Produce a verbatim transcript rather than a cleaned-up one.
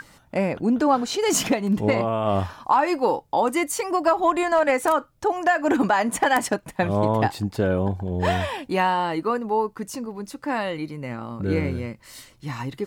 네, 운동하고 쉬는 시간인데 와. 아이고 어제 친구가 홀인원해서 통닭으로 만찬하셨답니다. 아, 진짜요? 오. 야, 이건 뭐 그 친구분 축하할 일이네요. 네. 예, 예. 야, 이렇게